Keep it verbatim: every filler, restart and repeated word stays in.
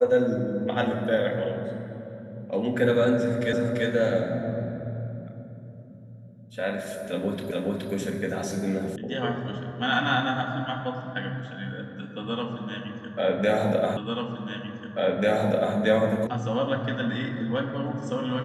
ده المحل بتاعي خلاص. او ممكن ابقى انزل كده كده. مش عارف، انت لما قلت لما قلت كشري كده حسيت انها اديها واحد كشري. ما انا انا انا هقفل معاك واطلب حاجه كشري. تضرب في دماغي كده. اديها واحده تضرب في دماغي كده. اديها واحده اديها واحده هصور لك كده الايه الوجبه وانت تصور لي الوجبه.